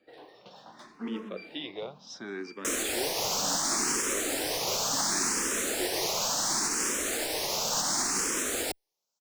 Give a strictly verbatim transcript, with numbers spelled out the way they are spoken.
Mi fatiga se desvaneció.